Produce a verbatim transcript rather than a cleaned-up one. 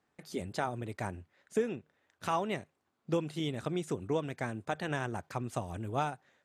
เขียนชาวอเมริกันซึ่งเขาเนี่ยเดิมทีเนี่ยเขามีส่วนร่วมในการพัฒนาหลักคำสอนหรือว่า